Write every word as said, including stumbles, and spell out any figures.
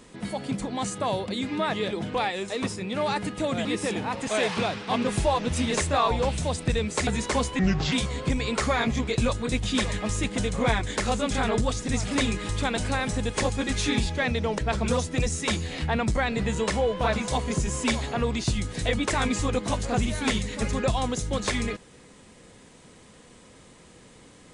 Fucking took my style. Are you mad, yeah. little biters? Hey, listen, you know what I had to tell you? Listen, I had to say, blood. I'm the father to your style. You're fostered M C, cause it's costing the G. Committing crimes, you'll get locked with a key. I'm sick of the gram, cause I'm trying to wash till it's clean. Trying to climb to the top of the tree. Stranded on like I'm lost in the sea. And I'm branded as a rogue by these officers, see? I know this you. Every time he saw the cops, cause he flee. Until the armed response unit